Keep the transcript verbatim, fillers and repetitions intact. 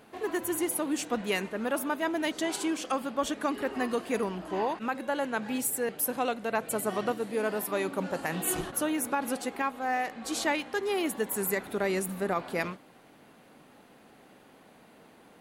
Decyzje są już podjęte. My rozmawiamy najczęściej już o wyborze konkretnego kierunku. Magdalena Bis, psycholog, doradca zawodowy, Biuro Rozwoju Kompetencji. Co jest bardzo ciekawe, dzisiaj to nie jest decyzja, która jest wyrokiem.